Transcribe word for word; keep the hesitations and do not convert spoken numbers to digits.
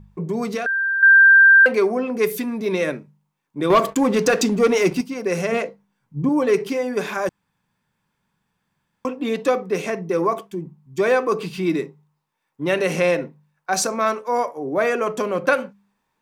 duuja nge wulnge findini en nde waktuuji tati joni e kikiiɗe hee duule keewi haa fuɗɗii toɓde hedde waktu joyaɓo kikiiɗe. Nyande heen asamaan o waylotono tan